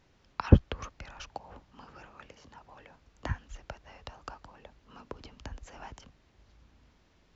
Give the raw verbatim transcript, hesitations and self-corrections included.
Артур Пирожков, мы вырвались на волю. Танцы подают алкоголю, мы будем танцевать.